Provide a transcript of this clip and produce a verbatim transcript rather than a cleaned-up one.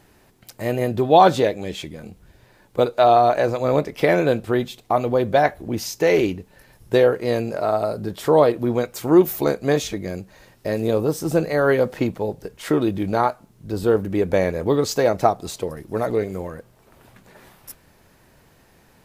and in Dowagiac, Michigan. But uh, as when I went to Canada and preached, on the way back, we stayed there in uh, Detroit. We went through Flint, Michigan, and you know this is an area of people that truly do not deserve to be abandoned. We're going to stay on top of the story. We're not going to ignore it.